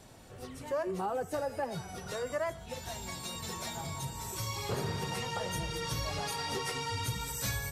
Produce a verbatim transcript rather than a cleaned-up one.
चल, माल अच्छा लगता है। चल जरा।